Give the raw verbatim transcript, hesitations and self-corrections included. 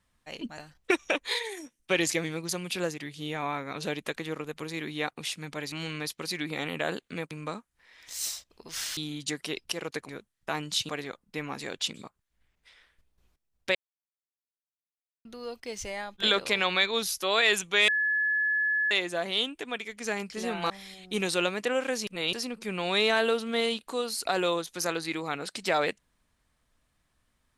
Ay, mala. Pero es que a mí me gusta mucho la cirugía vaga. O sea, ahorita que yo rodé por cirugía, ush, me parece como un mes por cirugía general, me pimba. Uf, Y yo que, que roté como tan chimba, me pareció demasiado chimba. dudo que sea, Lo que no pero me gustó es ver de esa gente, marica, que esa gente se mata. Y claro. no solamente los residentes, sino que uno ve a los médicos, a los, pues a los cirujanos que ya ve